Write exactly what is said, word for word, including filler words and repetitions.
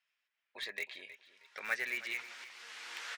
उसे देखिए तो मजे लीजिए।